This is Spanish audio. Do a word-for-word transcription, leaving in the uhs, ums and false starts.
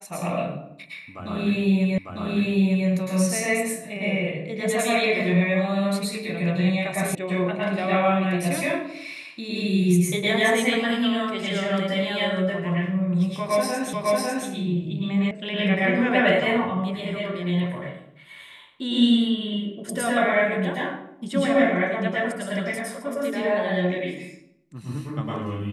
sábado. Vale, Y, vale. y entonces eh, ella sabía que yo me había mudado a un sitio que no tenía casa, yo alquilaba una habitación y ella se imaginó que yo no tenía dónde poner mis cosas, cosas y, y me le encargué un bebedero a mi viejo que viene por ahí. Y usted va a pagar la mitad y yo voy a pagar la mitad porque no tengo esas cosas tiradas allá donde vive. Vale.